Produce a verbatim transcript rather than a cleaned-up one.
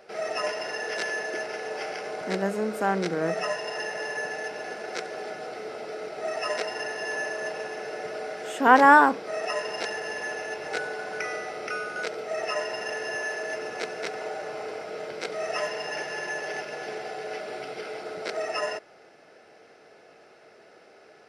That doesn't sound good. Shut up!